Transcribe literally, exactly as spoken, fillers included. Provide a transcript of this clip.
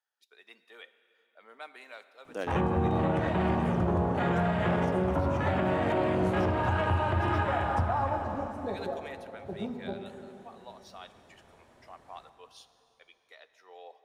but they didn't do it. And remember, you know, over they're going to come here to Benfica, and quite a lot of sides would just come and try and park the bus, maybe get a draw.